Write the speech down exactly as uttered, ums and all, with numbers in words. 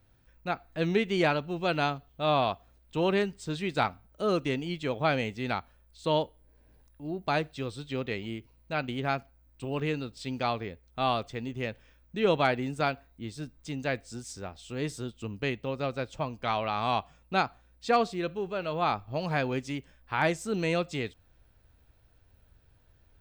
那 NVIDIA 的部分呢，哦，昨天持续涨 二点一九块美金啊，收五百九十九点一，那离它昨天的新高点啊、哦，前一天六百零三也是近在咫尺啊，随时准备都要再创高了啊、哦。那消息的部分的话，鸿海危机还是没有解除。